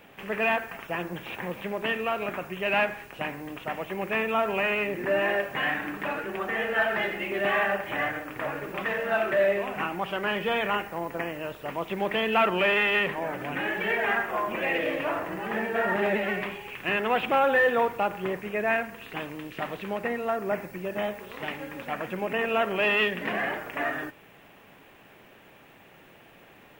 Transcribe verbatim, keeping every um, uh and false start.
Begrijp, zijn sabotimotellar, let dat pigerijp, zijn sabotimotellar, lee. Ah, moi, jamais j'ai rencontré sabotimotellar, lee. En was maar lelo tapje pigerijp, zijn sabotimotellar, let dat pigerijp, zijn sabotimotellar, lee.